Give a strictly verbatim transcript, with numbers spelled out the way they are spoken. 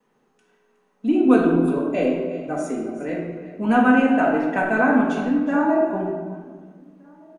Lingua d'uso è, da sempre, una varietà del catalano occidentale con